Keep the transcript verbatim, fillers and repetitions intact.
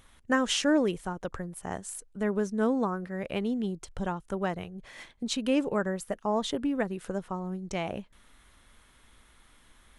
Now surely, thought the princess, there was no longer any need to put off the wedding, and she gave orders that all should be ready for the following day.